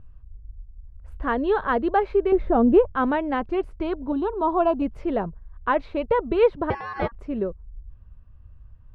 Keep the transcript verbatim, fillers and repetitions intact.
স্থানীয় আদিবাসীদের সঙ্গে আমার নাচের স্টেপগুলোর মহড়া দিচ্ছিলাম আর সেটা বেশ ভালো লাগছিল।